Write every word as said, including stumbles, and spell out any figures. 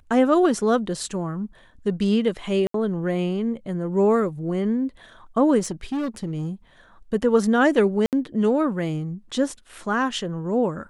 I have always loved a storm. The beat of hail and rain and the roar of wind always appealed to me, but there was neither wind nor rain, just flash and roar.